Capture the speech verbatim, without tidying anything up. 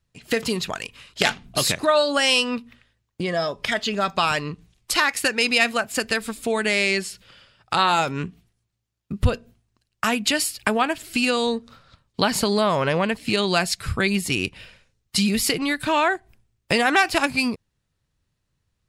fifteen, twenty. Yeah. Okay. Scrolling, you know, catching up on texts that maybe I've let sit there for four days. Um, but I just, I want to feel less alone. I want to feel less crazy. Do you sit in your car? And I'm not talking